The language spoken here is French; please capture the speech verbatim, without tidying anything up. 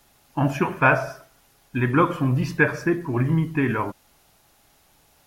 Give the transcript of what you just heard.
En surface, les blocs sont dispersés pour limiter leur